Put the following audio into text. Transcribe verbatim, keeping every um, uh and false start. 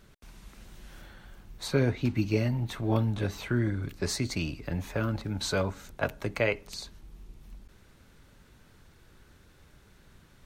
So he began to wander through the city and found himself at the gates.